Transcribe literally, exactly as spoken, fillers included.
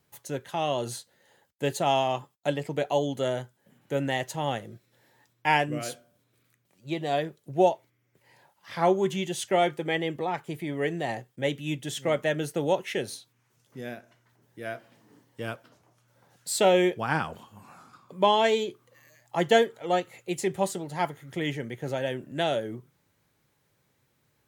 to cars that are a little bit older than their time. And, right. you know, what... how would you describe the Men in Black if you were in there? Maybe you'd describe them as the Watchers. Yeah, yeah, yeah. So... wow. My... I don't, like, it's impossible to have a conclusion because I don't know